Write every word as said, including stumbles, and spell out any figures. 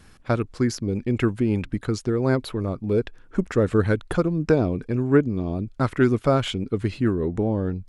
Had a policeman intervened because their lamps were not lit, Hoopdriver had cut them down and ridden on after the fashion of a hero born.